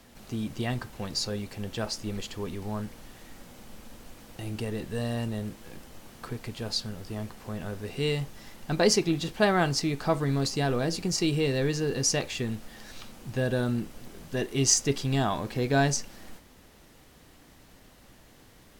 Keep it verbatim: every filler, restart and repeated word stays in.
the, the anchor point, so you can adjust the image to what you want and get it there, and then a quick adjustment of the anchor point over here, and basically just play around until you're covering most of the alloy. As you can see here, there is a, a section that um that is sticking out, okay guys?